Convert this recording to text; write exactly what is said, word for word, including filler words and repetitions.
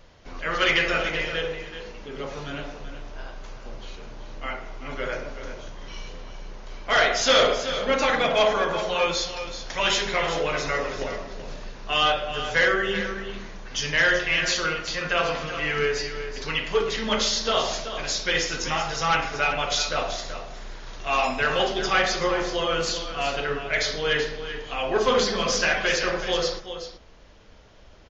Everybody get that? Get it? Leave it up for a minute. All right, no, go ahead. Go ahead. All right, so we're going to talk about buffer overflows. Probably should cover what is an overflow. Uh, the very generic answer, ten thousand foot view, is it's when you put too much stuff in a space that's not designed for that much stuff. Um, there are multiple types of overflows uh, that are exploited. Uh, we're focusing on stack-based overflows.